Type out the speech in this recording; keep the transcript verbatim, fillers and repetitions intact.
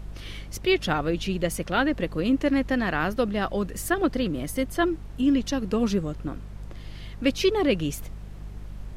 spriječavajući ih da se klade preko interneta na razdoblja od samo tri mjeseca ili čak doživotno. Većina registri